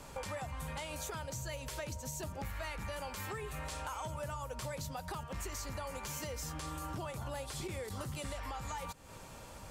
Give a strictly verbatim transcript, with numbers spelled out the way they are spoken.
Rep. I ain't trying to save face, the simple fact that I'm free. I owe it all to grace, my competition don't exist. Point blank period, looking at my life.